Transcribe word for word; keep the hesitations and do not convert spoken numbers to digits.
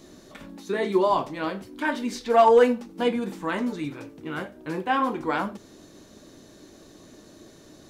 So there you are, you know, casually strolling, maybe with friends even, you know, and then down on the ground,